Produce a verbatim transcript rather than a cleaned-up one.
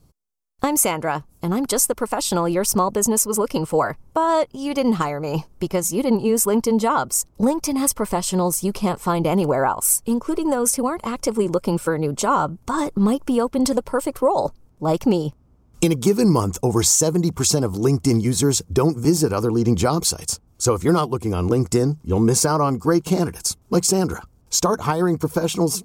I'm Sandra, and I'm just the professional your small business was looking for. But you didn't hire me because you didn't use LinkedIn Jobs. LinkedIn has professionals you can't find anywhere else, including those who aren't actively looking for a new job, but might be open to the perfect role, like me. In a given month, over seventy percent of LinkedIn users don't visit other leading job sites. So if you're not looking on LinkedIn, you'll miss out on great candidates, like Sandra. Start hiring professionals